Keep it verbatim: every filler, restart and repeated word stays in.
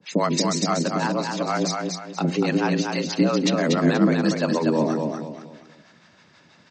Forms inside the battle stars of the United States military. Remember, Mister Balboa.